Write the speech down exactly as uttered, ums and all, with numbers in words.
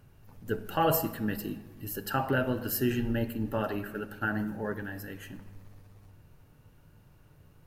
The Policy Committee is the top-level decision-making body for the planning organisation.